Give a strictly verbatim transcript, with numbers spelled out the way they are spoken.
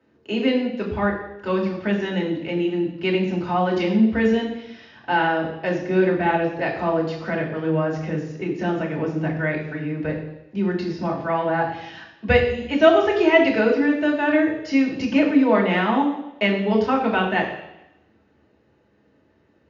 even the part going through prison and, and even getting some college in prison, uh, as good or bad as that college credit really was, because it sounds like it wasn't that great for you, but you were too smart for all that. But it's almost like you had to go through it, though, Gunnar, to, to get where you are now. And we'll talk about that